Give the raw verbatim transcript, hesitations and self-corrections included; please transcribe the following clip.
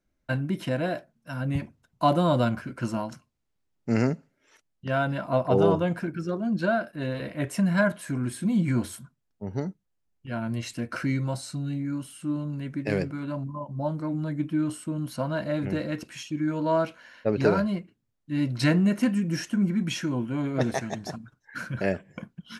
Ben bir kere hani Adana'dan kı- kız aldım. Hı hı. Yani A- Oo. Adana'dan kı- kız alınca e, etin her türlüsünü yiyorsun. Hı hı. Yani işte kıymasını yiyorsun, ne bileyim Evet. böyle ma- mangalına gidiyorsun, sana Hı. evde et pişiriyorlar. Tabii tabii. Yani e, cennete dü- düştüm gibi bir şey oldu, öyle öyle söyleyeyim sana. Evet.